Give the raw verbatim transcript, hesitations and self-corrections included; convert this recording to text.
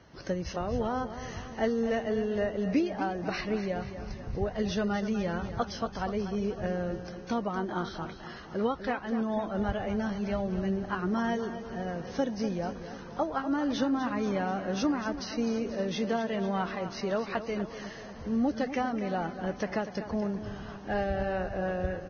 مختلفة، والبيئة البحرية والجمالية أضفت عليه طابعا آخر. الواقع أنه ما رأيناه اليوم من أعمال فردية أو أعمال جماعية جمعت في جدار واحد في لوحة متكاملة تكاد تكون